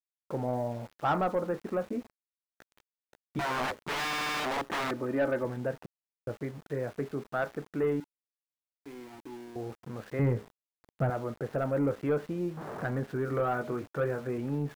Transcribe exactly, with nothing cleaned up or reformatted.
como fama, por decirlo así. Y después te podría recomendar que a Facebook Marketplace, o, no sé, para empezar a moverlo sí o sí, también subirlo a tus historias de Instagram,